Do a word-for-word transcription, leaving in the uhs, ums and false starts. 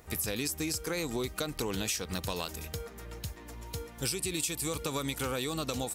специалисты из Краевой контрольно-счетной палаты. Жители четвёртого микрорайона домов